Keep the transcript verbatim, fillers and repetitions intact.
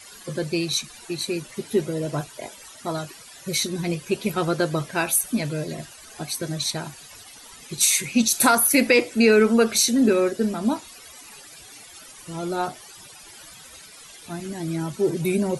O da değişik bir şey, kötü böyle bak de falan. Taşın hani teki havada bakarsın ya böyle baştan aşağı. Hiç, hiç tasvip etmiyorum, bakışını gördüm ama. Valla aynen ya, bu düğün